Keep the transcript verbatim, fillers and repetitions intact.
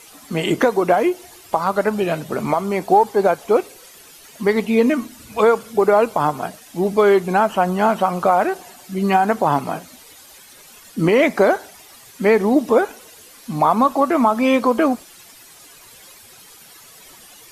මේ එක ගොඩයි පහකට බෙදන්න පුළුවන්. මම මේ කෝප්පේ ගත්තොත් මේකේ තියෙන්නේ ඔය ගොඩවල් පහමයි. රූප වේදනා සංඥා සංකාර විඥාන පහමයි. මේක මේ රූප මම කොට මගේ කොට